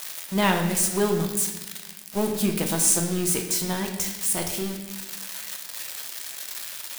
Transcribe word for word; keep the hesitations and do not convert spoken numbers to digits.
"Now, Miss Wilmot, won't you give us some music tonight?" said he.